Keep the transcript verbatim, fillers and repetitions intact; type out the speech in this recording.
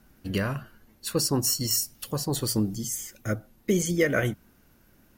Gare, soixante-six, trois cent soixante-dix à Pézilla-la-Rivière